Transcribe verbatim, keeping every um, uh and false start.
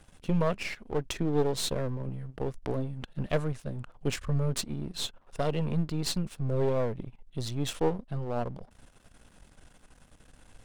Too much or too little ceremony are both blamed, and everything which promotes ease, without an indecent familiarity, is useful and laudable.